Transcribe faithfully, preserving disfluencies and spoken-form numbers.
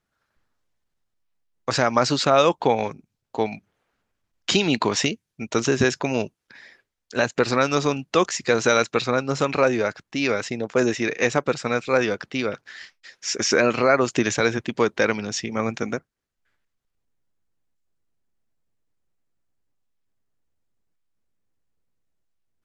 O sea, más usado con, con químicos, ¿sí? Entonces es como, las personas no son tóxicas, o sea, las personas no son radioactivas, y no puedes decir, esa persona es radioactiva. Es, es raro utilizar ese tipo de términos, ¿sí? ¿Me hago entender?